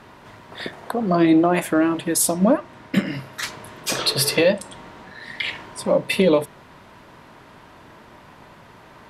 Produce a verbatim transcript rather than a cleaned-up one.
Got my knife around here somewhere, just here, so I'll peel off